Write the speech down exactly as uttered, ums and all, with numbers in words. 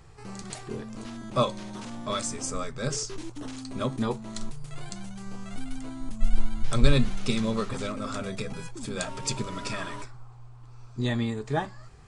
Do it. Oh. Oh, I see. So like this? Nope. Nope. I'm gonna game over because I don't know how to get through that particular mechanic. Yeah, me either. Can I?